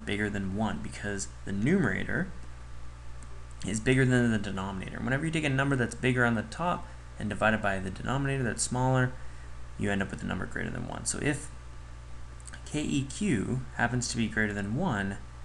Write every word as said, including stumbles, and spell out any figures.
bigger than one because the numerator is bigger than the denominator. Whenever you take a number that's bigger on the top and divide it by the denominator that's smaller, you end up with a number greater than one. So if K E Q happens to be greater than one,